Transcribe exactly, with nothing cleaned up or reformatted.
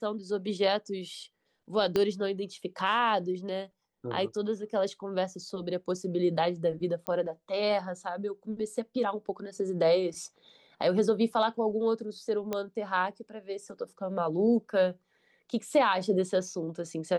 questão dos objetos voadores não identificados, né? Uhum. Aí todas aquelas conversas sobre a possibilidade da vida fora da Terra, sabe? Eu comecei a pirar um pouco nessas ideias. Aí eu resolvi falar com algum outro ser humano terráqueo para ver se eu tô ficando maluca. O que, que você acha desse assunto, assim? Você